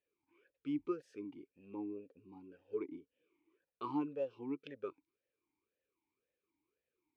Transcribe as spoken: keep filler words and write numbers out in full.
ꯄꯤꯕꯁꯤꯡꯒꯤ ꯃꯑꯣꯡ ꯃꯥꯟꯅ ꯍꯧꯔꯛꯏ꯫ ꯑꯍꯥꯟꯕ ꯍꯧꯔꯛꯂꯤꯕ